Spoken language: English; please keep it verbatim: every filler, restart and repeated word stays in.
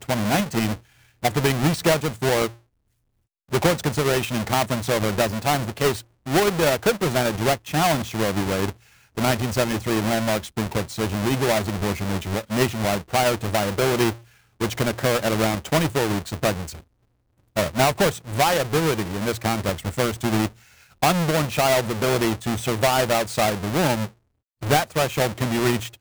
twenty nineteen. After being rescheduled for the court's consideration in conference over a dozen times, the case would uh, could present a direct challenge to Roe v. Wade, the nineteen seventy-three landmark Supreme Court decision legalizing abortion nationwide prior to viability, which can occur at around twenty-four weeks of pregnancy. All right. Now, of course, viability in this context refers to the unborn child's ability to survive outside the womb. That threshold can be reached